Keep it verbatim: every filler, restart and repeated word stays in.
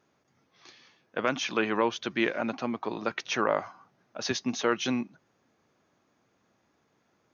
Eventually he rose to be anatomical lecturer, assistant surgeon,